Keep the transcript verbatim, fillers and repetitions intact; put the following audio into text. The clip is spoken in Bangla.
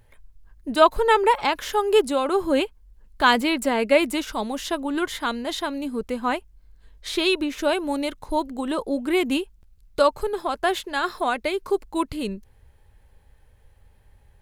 যখন আমরা একসঙ্গে জড়ো হয়ে কাজের জায়গায় যে সমস্যাগুলোর সামনাসামনি হতে হয় সেই বিষয়ে মনের ক্ষোভগুলো উগরে দিই, তখন হতাশ না হওয়াটাই খুব কঠিন।